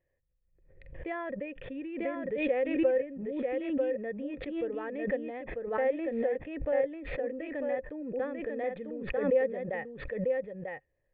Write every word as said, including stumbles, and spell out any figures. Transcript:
त्यार दे खीरी दिन दशहरे पर दशहरे पर नदियें च परवाने कन्नै परवाने सड़कें पर सड़कें कन्नै धूम धाम कन्नै जुलूस कड्ढेआ जंदा है जुलूस कड्ढेआ जंदा है।